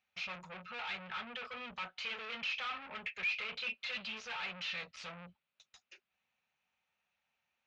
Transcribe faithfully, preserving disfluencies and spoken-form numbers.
Gruppe einen anderen Bakterienstamm und bestätigte diese Einschätzung.